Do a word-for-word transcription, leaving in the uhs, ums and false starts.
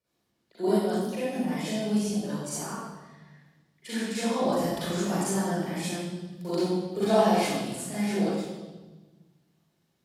我有个真的男生的微信我留下了，就是之后我在图书馆见到的男生，我都不知道他是什么意思，但是我